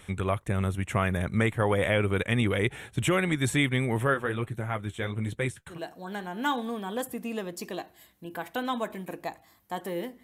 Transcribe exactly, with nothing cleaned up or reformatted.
the lockdown as we try and uh, make our way out of it anyway. So joining me this evening, we're very very lucky to have this gentleman. He's based